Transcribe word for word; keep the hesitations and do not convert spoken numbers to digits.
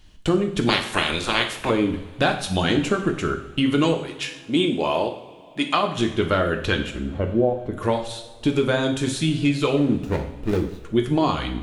Turning to my friends, I explained, "That's my interpreter, Ivanovich." Meanwhile, the object of our attention had walked across to the van to see his own trunk placed with mine